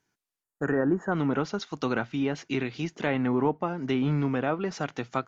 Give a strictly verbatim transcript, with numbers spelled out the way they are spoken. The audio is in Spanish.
Realiza numerosas fotografías y registra en Europa de innumerables artefactos.